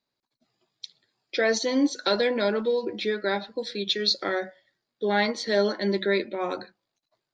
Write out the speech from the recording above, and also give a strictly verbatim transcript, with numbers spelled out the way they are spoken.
Dresden's other notable geographical features are Blind Hill and the Great Bog.